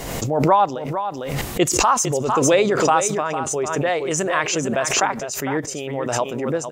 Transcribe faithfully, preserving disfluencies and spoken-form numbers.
More broadly, more broadly it's possible it's that possible the way you're classifying employees today isn't actually the best practice for your team or the health of your business.